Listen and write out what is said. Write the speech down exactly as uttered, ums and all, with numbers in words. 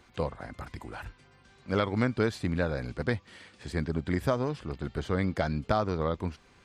Torra en particular. El argumento es similar en el P P. Se sienten utilizados, los del P S O E encantados de hablar con